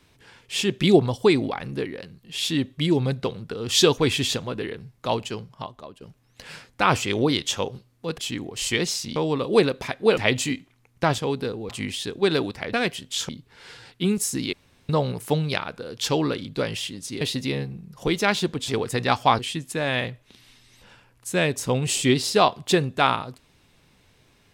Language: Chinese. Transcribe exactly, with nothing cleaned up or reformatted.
是比我们会玩的人，是比我们懂得社会是什么的人。高中，好，高中，大学我也抽，我去我学习抽了，为了排为了台剧，大抽的我剧社，为了舞台大概只抽，因此也弄风雅的抽了一段时间。时间回家是不止，我参加话是在在从学校政大。